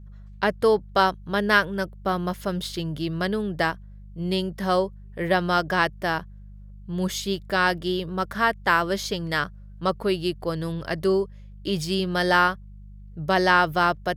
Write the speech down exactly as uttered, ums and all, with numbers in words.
ꯑꯇꯣꯞꯄ ꯃꯅꯥꯛ ꯅꯛꯄ ꯃꯐꯝꯁꯤꯡꯒꯤ ꯃꯅꯨꯡꯗ ꯅꯤꯡꯊꯧ ꯔꯥꯃꯥꯘꯥꯇꯥ ꯃꯨꯁꯤꯀꯥꯒꯤ ꯃꯈꯥꯇꯥꯕꯁꯤꯡꯅ ꯃꯈꯣꯏꯒꯤ ꯀꯣꯅꯨꯡ ꯑꯗꯨ ꯏꯓꯤꯃꯥꯂꯥ ꯚꯥꯂꯥꯚꯥꯄꯠ